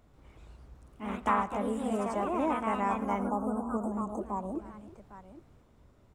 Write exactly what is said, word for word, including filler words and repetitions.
তাড়াতাড়ি হয়ে যাবে, আপনারা ব্লেন্ডারে করে নিতে পারেন।